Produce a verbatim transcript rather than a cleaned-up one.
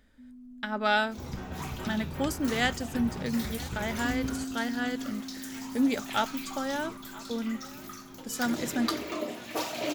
Aber meine großen Werte sind irgendwie Freiheit, ist Freiheit und irgendwie auch Abenteuer. Und das ist mein